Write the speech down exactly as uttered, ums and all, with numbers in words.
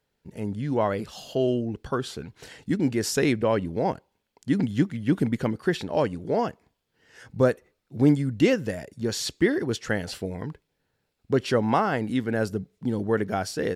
and you are a whole person. You can get saved all you want. You can, you can, you can become a Christian all you want. But when you did that, your spirit was transformed, but your mind, even as the, you know, word of God says,